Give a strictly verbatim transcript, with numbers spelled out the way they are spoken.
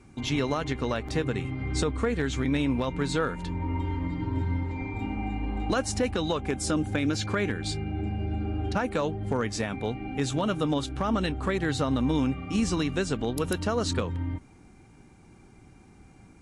geological activity, so craters remain well preserved. Let's take a look at some famous craters. Tycho, for example, is one of the most prominent craters on the Moon, easily visible with a telescope.